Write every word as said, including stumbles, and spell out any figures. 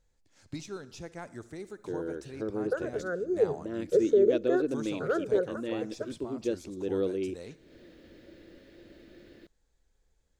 Be sure and check out your favorite Corvette Today podcast now on YouTube. Actually, you got those are the main people, and then people who just literally